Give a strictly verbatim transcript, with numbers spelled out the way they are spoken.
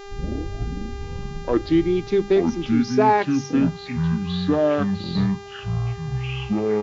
Or two D, two picks, and two sacks. Two picks and two sacks.